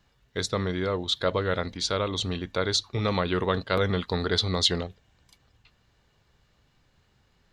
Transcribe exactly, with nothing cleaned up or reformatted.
Esta medida buscaba garantizar a los militares una mayor bancada en el Congreso Nacional.